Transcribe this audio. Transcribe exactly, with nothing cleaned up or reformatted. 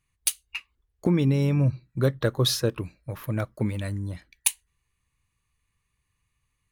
kkumi n'emu gattako ssatu ofuna kkumi na nnya.